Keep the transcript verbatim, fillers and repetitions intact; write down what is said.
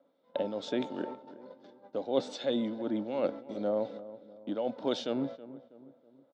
Ain't no secret. The horse tell you what he want, you know. You don't push him.